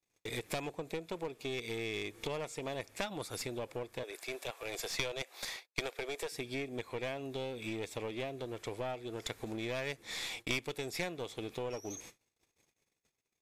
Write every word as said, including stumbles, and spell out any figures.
Estamos contentos porque eh, toda la semana estamos haciendo aportes a distintas organizaciones que nos permiten seguir mejorando y desarrollando nuestros barrios, nuestras comunidades y potenciando sobre todo la cultura.